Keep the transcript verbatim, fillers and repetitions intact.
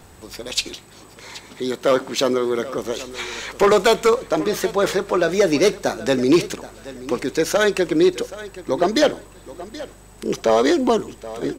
funciona Chile. Que yo estaba escuchando algunas cosas ahí. Por lo tanto, también se puede hacer por la vía directa del ministro, porque ustedes saben que el ministro lo cambiaron. ¿No estaba bien? Bueno,